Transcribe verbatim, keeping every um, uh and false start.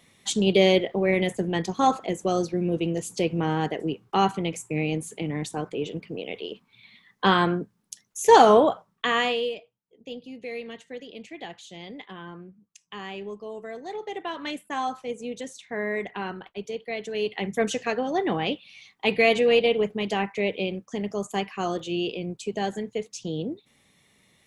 needed awareness of mental health, as well as removing the stigma that we often experience in our South Asian community. Um, so I thank you very much for the introduction. Um, I will go over a little bit about myself. As you just heard, um, I did graduate, I'm from Chicago, Illinois. I graduated with my doctorate in clinical psychology in two thousand fifteen.